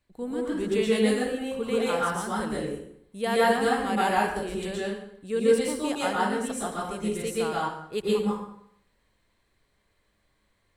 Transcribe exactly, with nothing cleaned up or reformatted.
حکومت وجے نگر میں کھلے آسمان تلے یادگار امارات کا تھیٹر یونیسکو کے عالمی ثقافتی ورثے کا ایک